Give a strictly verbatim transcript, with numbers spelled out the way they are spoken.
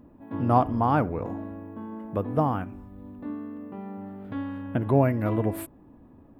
Not my will, but thine. And going a little